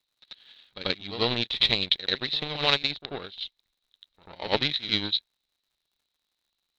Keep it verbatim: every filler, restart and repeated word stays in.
But you will need to change every single one of these ports for all these queues